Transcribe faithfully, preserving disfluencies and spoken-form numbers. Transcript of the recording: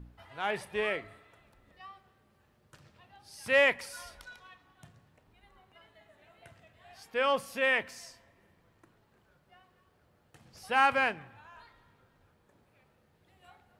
Nice dig. Six. Still six. Seven.